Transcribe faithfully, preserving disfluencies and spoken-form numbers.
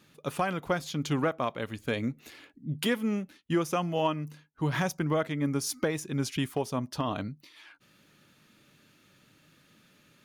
A final question to wrap up everything. Given you're someone who has been working in the space industry for some time,